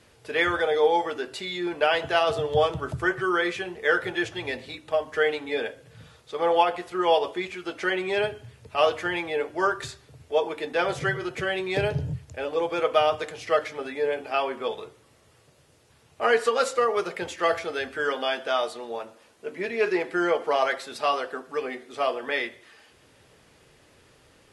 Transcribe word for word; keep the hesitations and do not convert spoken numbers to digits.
Today we're going to go over the T U nine thousand one refrigeration, air conditioning, and heat pump training unit. So I'm going to walk you through all the features of the training unit, how the training unit works, what we can demonstrate with the training unit, and a little bit about the construction of the unit and how we build it. Alright, so let's start with the construction of the Imperial nine thousand one. The beauty of the Imperial products is how they're really is how they're made.